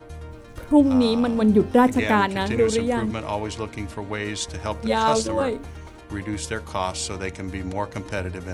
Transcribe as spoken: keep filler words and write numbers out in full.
พรุ่งนี้มันวันหยุดราชการนะรู้หรือยังยาวด้วยreduce their costs so they can be more competitive